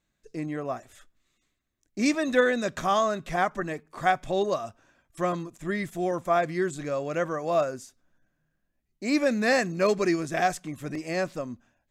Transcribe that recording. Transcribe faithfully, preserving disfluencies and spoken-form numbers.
in your life. Even during the Colin Kaepernick crapola from three, four, five years ago, whatever it was, even then, nobody was asking for the anthem